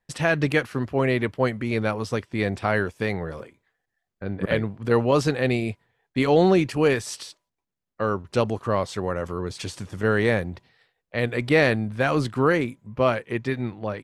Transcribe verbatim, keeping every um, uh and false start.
just had to get from point A to point B, and that was like the entire thing, really. And right. and there wasn't any. The only twist or double cross or whatever was just at the very end. And again, that was great, but it didn't like